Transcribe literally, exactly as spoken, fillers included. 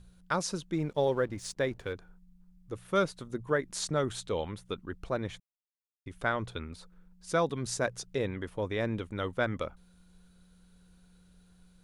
As has been already stated, the first of the great snowstorms that replenish the fountains seldom sets in before the end of November.